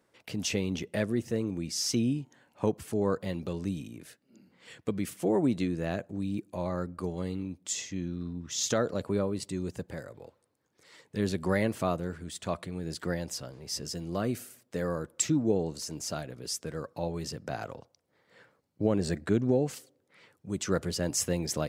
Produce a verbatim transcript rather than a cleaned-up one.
can change everything we see, hope for, and believe. But before we do that, we are going to start like we always do with a parable. There's a grandfather who's talking with his grandson. He says, in life, there are two wolves inside of us that are always at battle. One is a good wolf, which represents things like